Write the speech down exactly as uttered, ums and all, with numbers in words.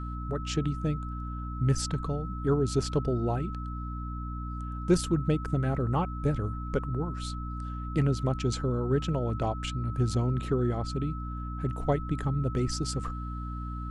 what should he think? Mystical, irresistible light? This would make the matter not better, but worse, inasmuch as her original adoption of his own curiosity had quite become the basis of her